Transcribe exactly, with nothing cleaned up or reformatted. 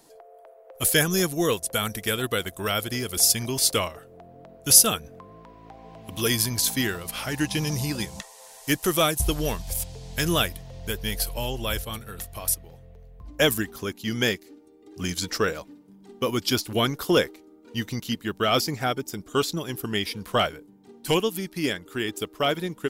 A family of worlds bound together by the gravity of a single star, the Sun. A blazing sphere of hydrogen and helium, it provides the warmth and light that makes all life on Earth possible. Every click you make leaves a trail. But with just one click, you can keep your browsing habits and personal information private. TotalVPN creates a private encryption